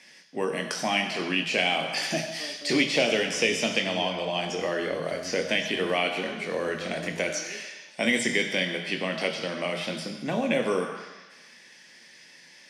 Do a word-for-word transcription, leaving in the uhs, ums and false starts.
we're inclined to reach out to each other and say something along the lines of, are you all right? So thank you to Roger and George, and I think that's, I think it's a good thing that people are in touch with their emotions, and no one ever,